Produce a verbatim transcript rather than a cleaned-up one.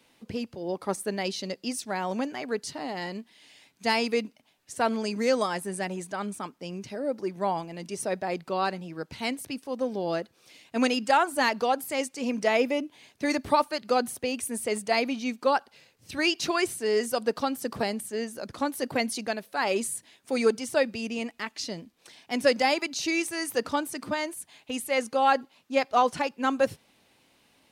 people across the nation of Israel. And when they return, David suddenly realizes that he's done something terribly wrong and disobeyed God, and he repents before the Lord. And when he does that, God says to him, David, through the prophet, God speaks and says, David, you've got three choices of the consequences, of the consequence you're going to face for your disobedient action. And so David chooses the consequence. He says, God, yep, I'll take number three.